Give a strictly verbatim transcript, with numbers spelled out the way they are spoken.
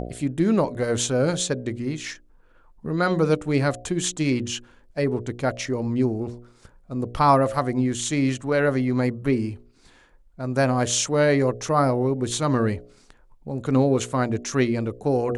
"If you do not go, sir," said De Guiche, "remember that we have two steeds able to catch your mule, and the power of having you seized wherever you may be, and then I swear your trial will be summary. One can always find a tree and a cord